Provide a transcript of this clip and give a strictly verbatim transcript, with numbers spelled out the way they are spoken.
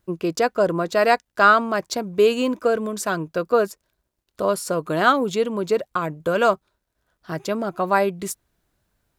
बँकेच्या कर्मचाऱ्याक काम मात्शें बेगीन कर म्हूण सांगतकच तो सगळ्यां हुजीर म्हजेर आड्डलो हाचें म्हाका वायट दिसता.